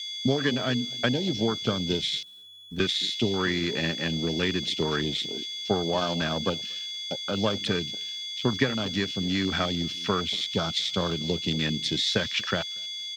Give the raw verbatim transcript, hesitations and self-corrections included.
Morgan, I, I know you've worked on this this story and, and related stories for a while now, but I'd like to sort of get an idea from you how you first got started looking into sex trafficking.